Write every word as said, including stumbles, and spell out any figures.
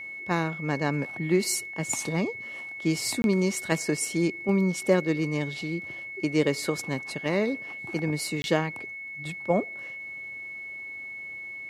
par Mme Luce Asselin, qui est sous-ministre associée au ministère de l'Énergie et des Ressources naturelles, et de M. Jacques Dupont,